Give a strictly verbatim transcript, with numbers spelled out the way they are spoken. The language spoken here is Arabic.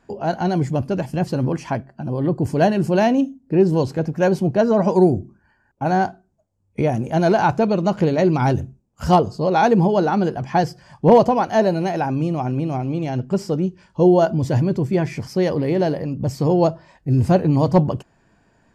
انا مش بمتدح في نفسي، انا ما بقولش حاجه، انا بقول لكم فلان الفلاني كريس فوس كاتب كتاب اسمه كذا، روحوا اقروه. انا يعني انا لا اعتبر ناقل العلم عالم خالص، هو العالم هو اللي عمل الابحاث، وهو طبعا قال انا ناقل عن مين وعن مين وعن مين، يعني القصه دي هو مساهمته فيها الشخصيه قليله، لان بس هو الفرق ان هو طبق